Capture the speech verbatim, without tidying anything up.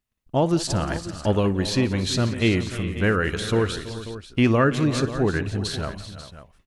All this time, although receiving some aid from various sources, he largely supported himself.